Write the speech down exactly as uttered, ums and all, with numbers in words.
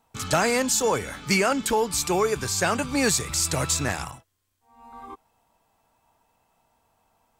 Diane Sawyer, the untold story of The Sound of Music starts now.